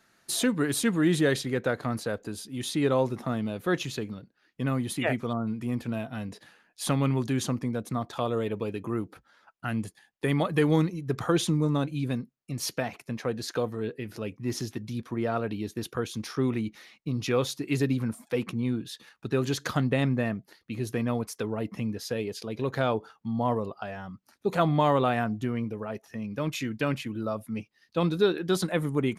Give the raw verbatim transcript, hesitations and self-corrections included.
Super, it's super easy actually to get that concept. Is you see it all the time. Uh, virtue signaling. You know, you see Yeah. people on the internet, and someone will do something that's not tolerated by the group, and they might they won't. e- The person will not even inspect and try to discover if like this is the deep reality. Is this person truly unjust? Is it even fake news? But they'll just condemn them because they know it's the right thing to say. It's like, look how moral I am. Look how moral I am doing the right thing. Don't you? Don't you love me? Don't do- doesn't everybody